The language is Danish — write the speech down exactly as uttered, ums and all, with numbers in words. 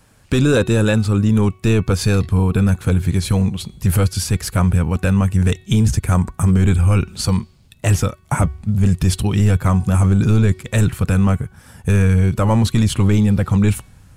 Billedet af det her landshold lige nu, det er baseret på den her kvalifikation, de første seks kampe her, hvor Danmark i hver eneste kamp har mødt et hold, som altså har vil destruere kampene, har vil ødelægge alt for Danmark. Øh, der var måske lige Slovenien, der kom lidt